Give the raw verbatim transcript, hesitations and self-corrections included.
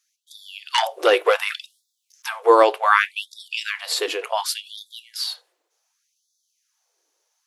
like where the the world where I'm making either decision also ends.